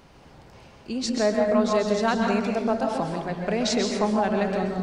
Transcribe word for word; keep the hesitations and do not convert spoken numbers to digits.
E inscreve o projeto já dentro da plataforma. Ele vai preencher o formulário eletrônico